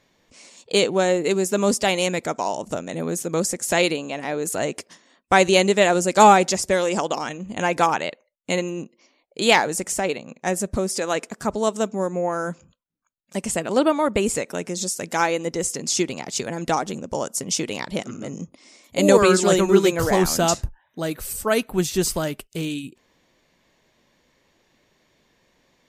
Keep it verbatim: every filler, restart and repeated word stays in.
it was, it was the most dynamic of all of them. And it was the most exciting. And I was like, by the end of it, I was like, oh, I just barely held on and I got it. And yeah, it was exciting, as opposed to like a couple of them were more, like I said, a little bit more basic. Like it's just a guy in the distance shooting at you and I'm dodging the bullets and shooting at him. And, and or nobody's really like a moving really close around. Up. Like Frike was just like a,